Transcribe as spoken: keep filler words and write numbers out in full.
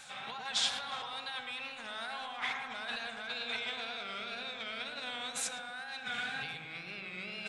وأشفقن منها وحملها الإنسان